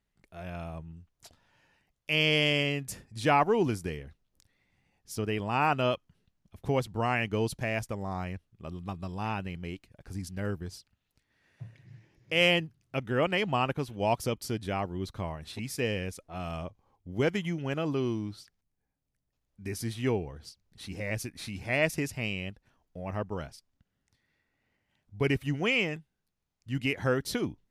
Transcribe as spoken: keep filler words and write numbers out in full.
Um, and Ja Rule is there. So they line up. Of course, Brian goes past the line, the line they make, because he's nervous. And a girl named Monica walks up to Ja Rule's car, and she says, uh, whether you win or lose, this is yours. She has it. She has his hand on her breast. But if you win, you get her too.